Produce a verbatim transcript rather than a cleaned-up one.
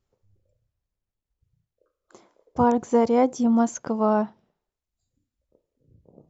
парк зарядье москва